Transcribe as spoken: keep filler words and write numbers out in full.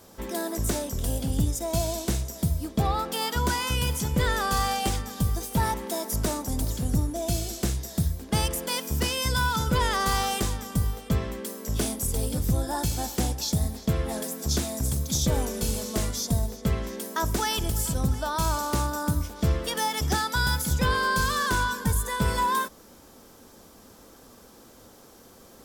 Gonna take it easy. You won't get away tonight. The fight that's going through me makes me feel alright. Can't say you're full of perfection. Now is the chance to show me emotion. I've waited so long. You better come on strong, Mister Love.